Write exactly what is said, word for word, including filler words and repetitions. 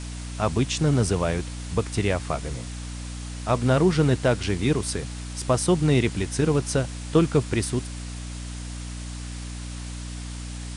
обычно называют бактериофагами. Обнаружены также вирусы, способные реплицироваться только в присутствии